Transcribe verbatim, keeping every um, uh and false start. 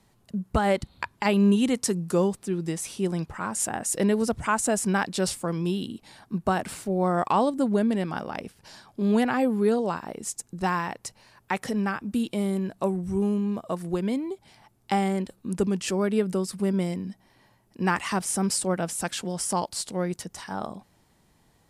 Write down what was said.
But I needed to go through this healing process. And it was a process not just for me, but for all of the women in my life. When I realized that I could not be in a room of women and the majority of those women not have some sort of sexual assault story to tell.